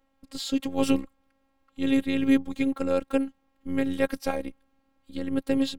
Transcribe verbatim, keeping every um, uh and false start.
تہٕ سُہ تہِ وۄزُل. ییٚلہِ ریلوے بُکِنگ کلرکن مےٚ لیٚکہٕ ژارِ ییٚلہِ مےٚ تٔمِس